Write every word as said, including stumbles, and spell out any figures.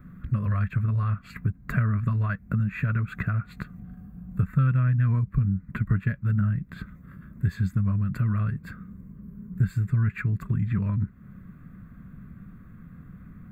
not the right of the last, with terror of the light and the shadows cast. The third eye now open to project the night. This is the moment to write. This is the ritual to lead you on.